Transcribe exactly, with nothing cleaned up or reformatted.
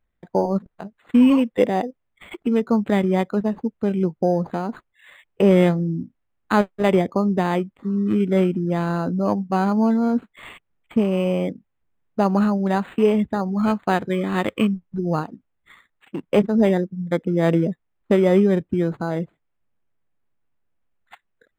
cosa, sí, literal. Y me compraría cosas súper lujosas. em, Hablaría con Daiki y le diría, no, vámonos, que vamos a una fiesta, vamos a farrear en Dubái. Sí, eso sería lo primero que yo haría. Sería divertido, ¿sabes?